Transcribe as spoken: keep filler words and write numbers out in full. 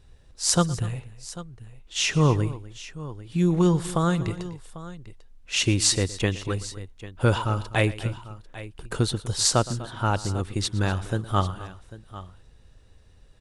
Someday, someday, surely, surely, you will find it, she said gently, her heart aching because of the sudden hardening of his mouth and eye.